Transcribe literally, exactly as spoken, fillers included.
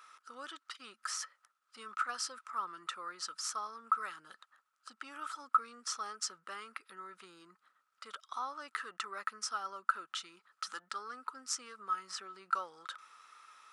The wooded peaks, the impressive promontories of solemn granite, the beautiful green slants of bank and ravine, did all they could to reconcile Okochee to the delinquency of miserly gold.